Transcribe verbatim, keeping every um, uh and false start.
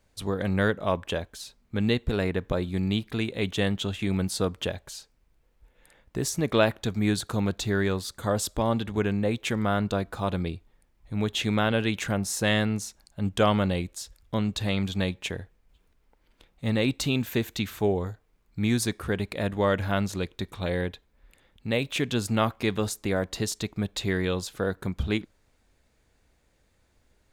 were inert objects, manipulated by uniquely agential human subjects. This neglect of musical materials corresponded with a nature-man dichotomy, in which humanity transcends and dominates untamed nature. In eighteen fifty-four, music critic Eduard Hanslick declared, "Nature does not give us the artistic materials for a complete